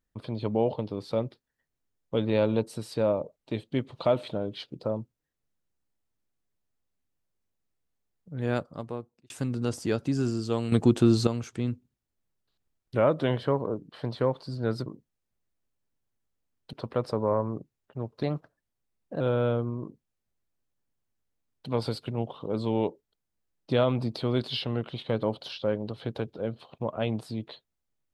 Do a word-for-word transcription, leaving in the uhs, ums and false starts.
Finde ich aber auch interessant, weil die ja letztes Jahr D F B-Pokalfinale gespielt haben. Ja, aber ich finde, dass die auch diese Saison eine gute Saison spielen. Ja, denke ich auch, äh, finde ich auch, die sind ja siebter Platz, aber haben genug Ding. Ähm, Was heißt genug? Also, die haben die theoretische Möglichkeit aufzusteigen. Da fehlt halt einfach nur ein Sieg.